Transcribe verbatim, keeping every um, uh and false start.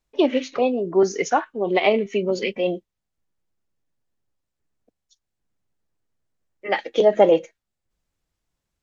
مفيش تاني جزء صح ولا قالوا في جزء تاني؟ لا كده ثلاثة.